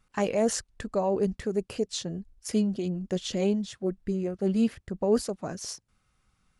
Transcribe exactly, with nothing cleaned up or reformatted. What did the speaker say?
I asked to go into the kitchen, thinking the change would be a relief to both of us.